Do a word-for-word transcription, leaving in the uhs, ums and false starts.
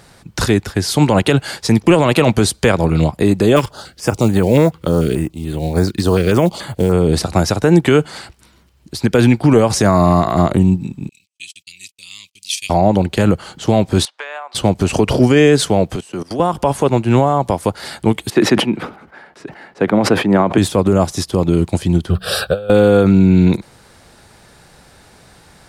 très très sombre dans laquelle c'est une couleur dans laquelle on peut se perdre, le noir. Et d'ailleurs certains diront euh, et ils ont ils auraient raison euh, certains et certaines que ce n'est pas une couleur, c'est un, un une différent dans lequel soit on peut se perdre, soit on peut se retrouver, soit on peut se voir parfois dans du noir, parfois. Donc c'est, c'est une, c'est, ça commence à finir un peu histoire de l'art, cette histoire de Confinuto. Euh,